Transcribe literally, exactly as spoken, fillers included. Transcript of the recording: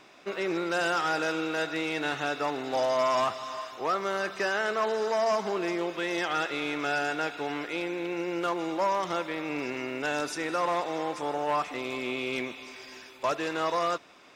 إلا على الذين هدى الله وما كان الله ليضيع إيمانكم إن الله بالناس لرؤوف رحيم. قد نرى